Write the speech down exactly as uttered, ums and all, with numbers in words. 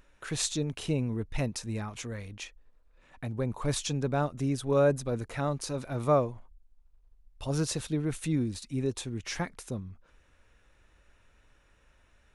Christian king, repent the outrage." And when questioned about these words by the Count of Avaux, positively refused either to retract them